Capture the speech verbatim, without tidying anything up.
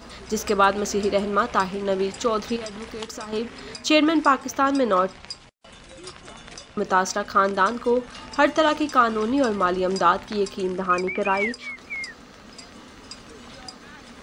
जिसके बाद मसीही रहनुमा Tahir Naveed Chaudhary advocate Sahib chairman Pakistan minority मुतासरा खानदान को हर तरह की कानूनी और माली अमदाद की यकीन दहानी कराई